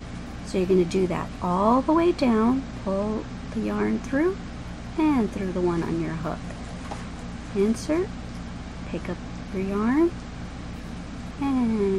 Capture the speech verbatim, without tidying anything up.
So you're going to do that all the way down, pull the yarn through and through the one on your hook. Insert, pick up your yarn, and